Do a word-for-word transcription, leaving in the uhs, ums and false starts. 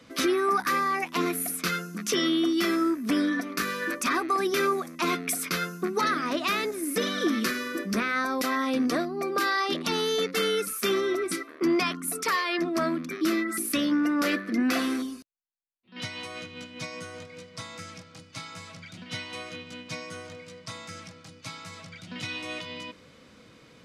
Q R S T U V W X Y and Z. Now I know my A B Cs. Next time won't you sing with me?